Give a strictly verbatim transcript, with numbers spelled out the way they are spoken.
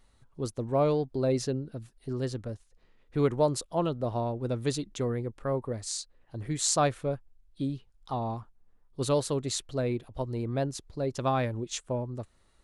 was the royal blazon of Elizabeth, who had once honoured the hall with a visit during a progress, and whose cipher, E R, was also displayed upon the immense plate of iron which formed the